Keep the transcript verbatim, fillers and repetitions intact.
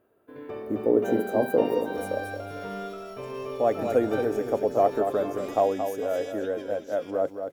people achieve comfort with themselves. Well, I can tell you that there's a couple doctor friends and colleagues uh, here at, at, at Rush